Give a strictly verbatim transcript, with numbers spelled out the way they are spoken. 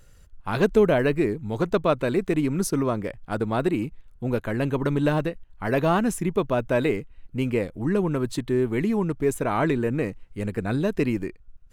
அகத்தோட அழகு முகத்த பார்த்தாலே தெரியும்னு சொல்லுவாங்க, அது மாதிரி உங்க கள்ளங்கபடமில்லாத அழகான சிரிப்ப பார்த்தாலே நீங்க உள்ள ஒன்ன வச்சுட்டு வெளிய ஒன்னு பேசுற ஆள் இல்லனு எனக்கு நல்லா தெரியுது.